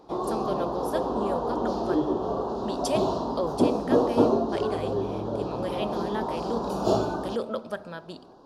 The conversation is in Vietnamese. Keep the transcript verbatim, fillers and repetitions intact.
xong rồi nó có rất nhiều các động vật bị chết ở trên các cái bẫy đấy. Thì mọi người hay nói là cái lượng cái lượng động vật mà bị